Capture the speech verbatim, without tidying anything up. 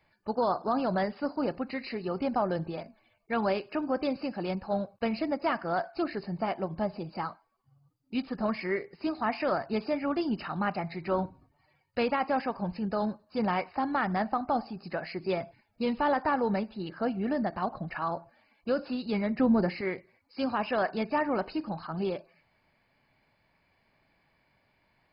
不过，网友们似乎也不支持邮电报论点，认为中国电信和联通本身的价格就是存在垄断现象。与此同时，新华社也陷入另一场骂战之中。北大教授孔庆东近来三骂南方报系记者事件，引发了大陆媒体和舆论的倒孔潮。尤其引人注目的是，新华社也加入了批孔行列。